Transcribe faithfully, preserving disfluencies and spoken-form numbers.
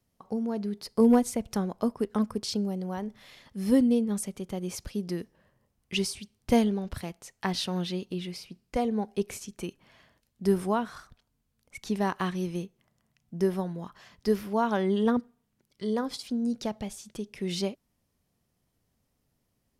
au mois d'août, au mois de septembre, en coaching one-one, venez dans cet état d'esprit de « je suis tellement prête à changer et je suis tellement excitée de voir ce qui va arriver devant moi, de voir l'infinie capacité que j'ai